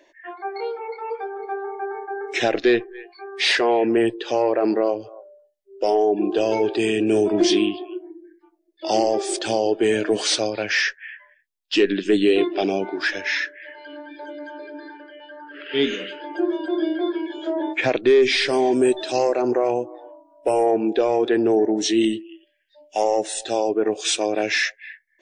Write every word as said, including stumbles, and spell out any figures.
کرده شام تارم را بامداد نوروزی، آفتاب رخسارش جلوه بناگوشش. کرده شام تارم را بامداد نوروزی، آفتاب رخسارش